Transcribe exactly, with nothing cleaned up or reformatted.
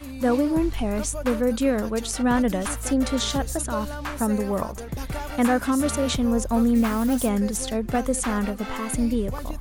Though we were in Paris, the verdure which surrounded us seemed to shut us off from the world, and our conversation was only now and again disturbed by the sound of a passing vehicle.